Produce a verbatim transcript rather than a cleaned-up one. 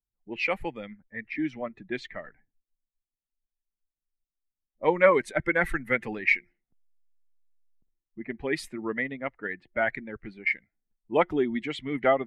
We'll shuffle them and choose one to discard. Oh no, it's epinephrine ventilation. We can place the remaining upgrades back in their position. Luckily, we just moved out of